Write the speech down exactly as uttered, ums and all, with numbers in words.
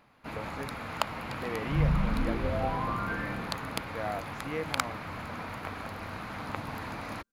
Entonces debería cambiar de forma. O sea, sí hemos